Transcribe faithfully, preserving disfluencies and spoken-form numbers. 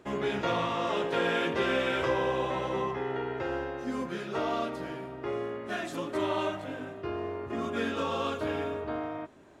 Jubilate Deo, jubilate, exultate, jubilate.